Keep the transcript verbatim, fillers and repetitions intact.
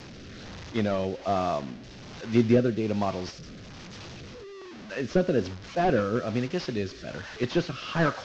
You know, um, the the other data models. It's not that it's better. I mean, I guess it is better. It's just a higher